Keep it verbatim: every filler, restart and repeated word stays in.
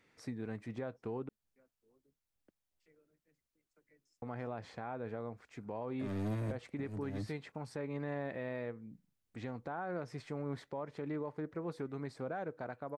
assim, durante o dia todo, dá uma relaxada, joga um futebol e eu acho que É, depois disso a verdade. gente consegue, né, é, jantar, assistir um esporte ali, igual eu falei pra você, eu durmo esse horário, cara, acaba